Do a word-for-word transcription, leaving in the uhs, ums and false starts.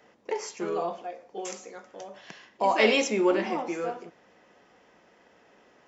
a lot of like old Singapore it's like a lot of stuff